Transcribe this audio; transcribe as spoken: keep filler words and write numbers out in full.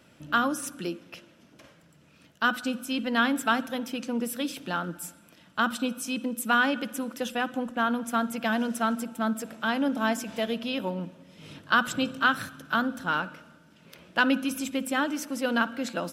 Ausblick. Abschnitt sieben Punkt eins Weiterentwicklung des Richtplans. Abschnitt sieben Punkt zwei Bezug zur Schwerpunktplanung zwanzig einundzwanzig bis zwanzig einunddreißig der Regierung. Abschnitt acht Antrag. Damit ist die Spezialdiskussion abgeschlossen.